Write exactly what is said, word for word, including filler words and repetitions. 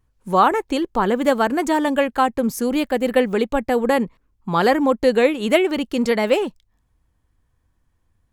வானத்தில் பலவித வர்ணஜாலங்கள் காட்டும் சூரிய கதிர்கள் வெளிப்பட்டவுடன், மலர் மொட்டுகள் இதழ் விரிக்கின்றனவே...